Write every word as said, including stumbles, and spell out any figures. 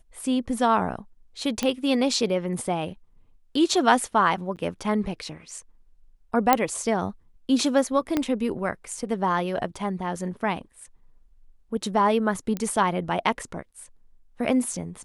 C. Pizarro, should take the initiative and say, each of us five will give ten pictures. Or better still, each of us will contribute works to the value of ten thousand francs, which value must be decided by experts. For instance,